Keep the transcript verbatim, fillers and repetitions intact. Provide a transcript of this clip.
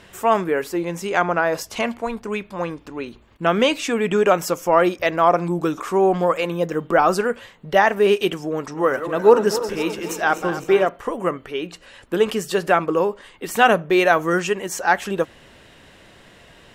firmware. So you can see I'm on i O S ten point three point three. Now make sure you do it on Safari and not on Google Chrome or any other browser. That way it won't work. Now go to this page. It's Apple's beta program page. The link is just down below. It's not a beta version. It's actually the